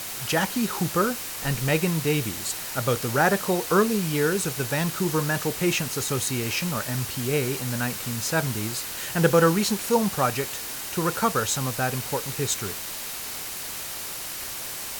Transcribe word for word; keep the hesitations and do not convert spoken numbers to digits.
Jackie Hooper and Megan Davies about the radical early years of the Vancouver Mental Patients Association, or M P A, in the nineteen seventies, and about a recent film project to recover some of that important history.